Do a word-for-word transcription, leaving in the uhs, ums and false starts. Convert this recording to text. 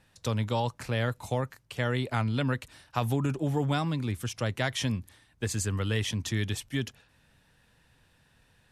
Donegal, Clare, Cork, Kerry and Limerick have voted overwhelmingly for strike action. This is in relation to a dispute